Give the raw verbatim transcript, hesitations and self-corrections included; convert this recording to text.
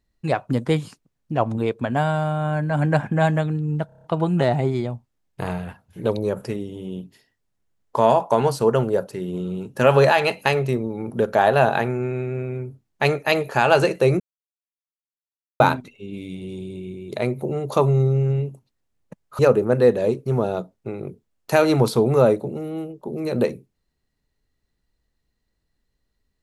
gặp những cái đồng nghiệp mà nó nó nó nó nó, nó có vấn đề hay gì không? À, đồng nghiệp thì có có một số đồng nghiệp thì thật ra với anh ấy, anh thì được cái là anh anh anh khá là dễ tính. Ừ. Bạn thì anh cũng không nhiều đến vấn đề đấy, nhưng mà ừ, theo như một số người cũng cũng nhận định